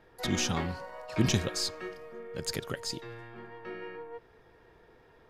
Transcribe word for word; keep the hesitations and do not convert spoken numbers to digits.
zuschauen. Ich wünsche euch was. Let's get Grexy.